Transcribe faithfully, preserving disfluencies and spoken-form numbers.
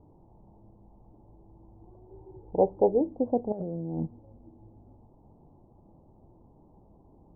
Расскажи стихотворение.